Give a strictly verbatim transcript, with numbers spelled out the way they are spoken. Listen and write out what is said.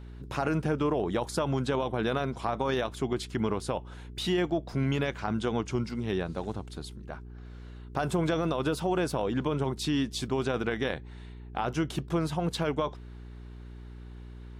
바른 태도로 역사 문제와 관련한 과거의 약속을 지킴으로써 피해국 국민의 감정을 존중해야 한다고 덧붙였습니다. 반 총장은 어제 서울에서 일본 정치 지도자들에게 아주 깊은 성찰과